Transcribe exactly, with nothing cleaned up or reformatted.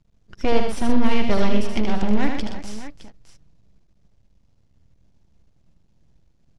created some liabilities in other markets.